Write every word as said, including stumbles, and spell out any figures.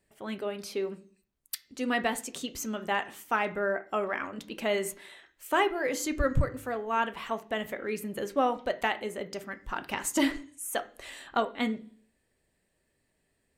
Definitely going to do my best to keep some of that fiber around, because fiber is super important for a lot of health benefit reasons as well, but that is a different podcast. So, oh, and